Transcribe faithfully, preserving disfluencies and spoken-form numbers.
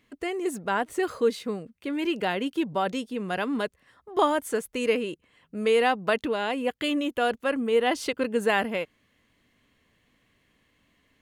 اس بات سے خوش ہوں کہ میری گاڑی کی باڈی کی مرمت بہت سستی رہی۔ میرا بٹوا یقینی طور پر میرا شکر گزار ہے۔